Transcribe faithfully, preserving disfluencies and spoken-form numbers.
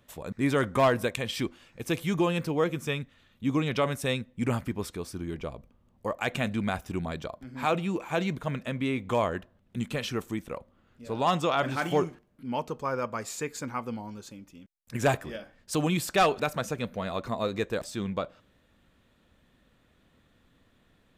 These are guards that can't shoot. It's like you going into work and saying, you going to your job and saying, you don't have people skills to do your job. Or I can't do math to do my job. Mm-hmm. How do you how do you become an N B A guard and you can't shoot a free throw? Yeah. So Lonzo averages how do four. You multiply that by six and have them all on the same team? Exactly. Yeah. So when you scout, that's my second point. I'll, I'll get there soon. But